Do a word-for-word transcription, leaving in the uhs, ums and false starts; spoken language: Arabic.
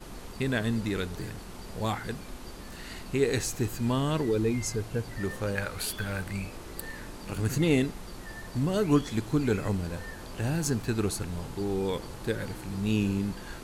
هنا عندي ردين. واحد، هي استثمار وليس تكلفة يا أستاذي. رقم اثنين، ما قلت لكل العملاء لازم تدرس الموضوع، تعرف لمين